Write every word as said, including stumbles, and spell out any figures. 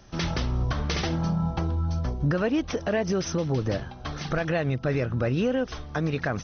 Говорит Радио Свобода. В программе «Поверх барьеров» американский